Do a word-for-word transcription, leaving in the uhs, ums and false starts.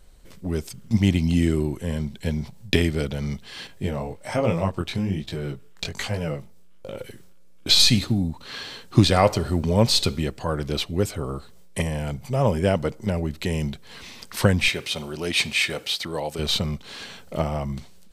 with meeting you and, and David, and, you know, having an opportunity to, to kind of uh, see who, who's out there who wants to be a part of this with her. And not only that, but now we've gained friendships and relationships through all this. And, um,